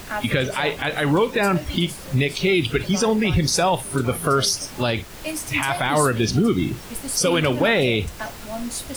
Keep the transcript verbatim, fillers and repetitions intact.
because I, I, I wrote down peak Nick Cage, but he's only himself for the first like half hour of this movie. So in a way,